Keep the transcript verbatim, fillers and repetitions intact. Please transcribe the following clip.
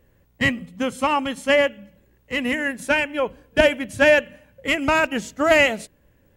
And the psalmist said, in here in Samuel, David said, in my distress,